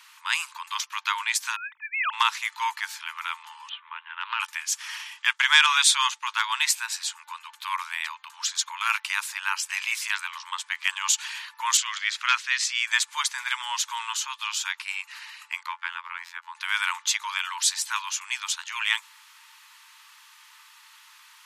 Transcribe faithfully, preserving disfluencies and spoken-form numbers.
Maín, con dos protagonistas del día mágico que celebramos mañana martes. El primero de esos protagonistas es un conductor de autobús escolar que hace las delicias de los más pequeños con sus disfraces, y después tendremos con nosotros aquí en COPE, en la provincia de Pontevedra, un chico de los Estados Unidos, a Julian.